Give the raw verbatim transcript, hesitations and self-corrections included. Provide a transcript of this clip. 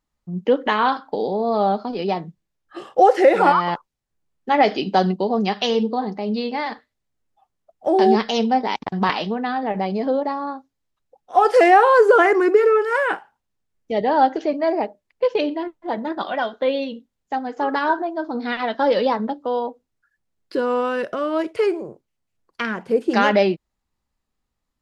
trước đó của ờ, Khó Dỗ Dành, Ô thế hả? là nó là chuyện tình của con nhỏ em của thằng Tàn Duyên á. Thằng Ô, nhỏ em với lại thằng bạn của nó là Đoàn Như Hứa đó. ô thế á, giờ em mới biết luôn á. Trời đất ơi, cái phim đó là cái phim đó là nó nổi đầu tiên, xong rồi sau đó mới có phần hai là Khó Dỗ Dành đó cô. Trời ơi, thế à thế thì như Coi đi.